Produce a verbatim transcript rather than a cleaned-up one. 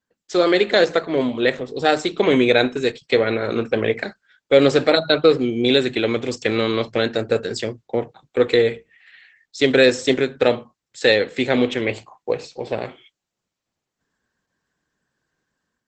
Sudamérica está como lejos, o sea, así como inmigrantes de aquí que van a Norteamérica, pero nos separan tantos miles de kilómetros que no nos ponen tanta atención. Como- Creo que siempre, siempre Trump se fija mucho en México, pues, o sea,